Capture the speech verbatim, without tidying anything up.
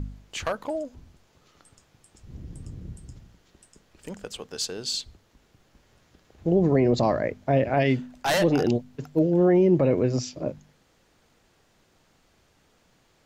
charcoal? I think that's what this is. Wolverine was alright. I, I, I wasn't I, in love with Wolverine, but it was... Uh...